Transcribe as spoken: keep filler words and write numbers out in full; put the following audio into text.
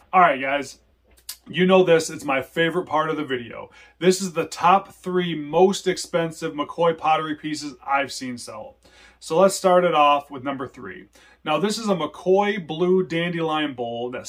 All right, guys. You know this, it's my favorite part of the video. This is the top three most expensive McCoy pottery pieces I've seen sell. So let's start it off with number three. Now this is a McCoy blue dandelion bowl that